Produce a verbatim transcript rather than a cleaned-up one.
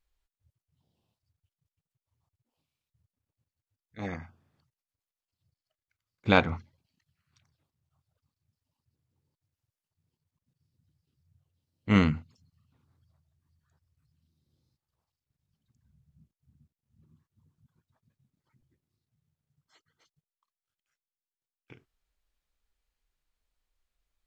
Eh, claro, mm,